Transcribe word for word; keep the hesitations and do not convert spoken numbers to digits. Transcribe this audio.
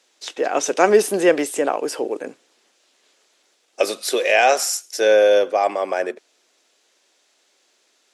Also da müssen Sie ein bisschen ausholen. Also zuerst äh, war mal meine